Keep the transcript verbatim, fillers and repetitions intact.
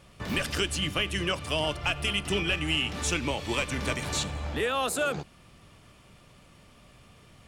Mercredi vingt et une heures trente à Télétoon la nuit, seulement pour adultes avertis. Les awesome!